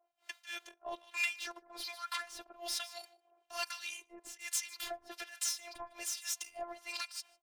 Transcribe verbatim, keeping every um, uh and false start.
nature was more aggressive, but also ugly. It's, it's impressive, but at the same time, it's just everything looks